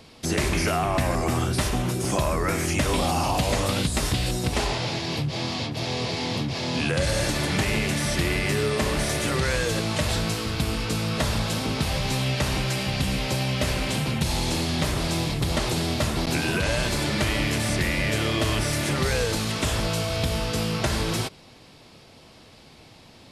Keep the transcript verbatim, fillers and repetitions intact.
Six hours for a few hours. Let me see you stripped. Let me see you stripped.